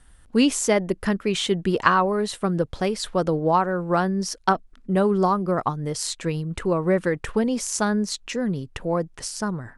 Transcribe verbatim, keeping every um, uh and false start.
We said the country should be ours from the place where the water runs up no longer on this stream to a river twenty suns' journey toward the summer.